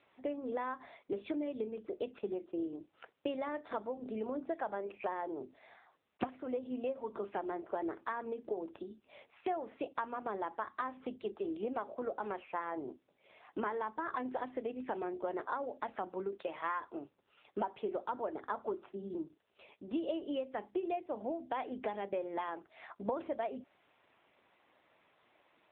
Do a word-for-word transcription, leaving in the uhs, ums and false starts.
teng la leshome le metso e tsheletseng pela Thabong dilemong tse ka bang hlano ba solehile ho tlosa mantlwana a mekoti seo se ama malapa a sekete le makgolo a mahlano malapa a ntse a sebedisa mantlwana ao a sa bolokehang maphelo a bona a kotsing D A E etsa piletso ho ba ikarabellang bohle ba